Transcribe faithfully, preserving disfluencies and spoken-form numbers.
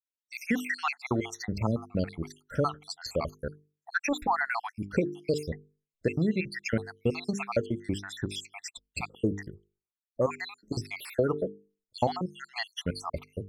You'd like to waste some time enough with current software. I just want to know what you could listen, then you need to join the millions of other users who switched to Odoo. Odoo is the affordable, all-in-one management software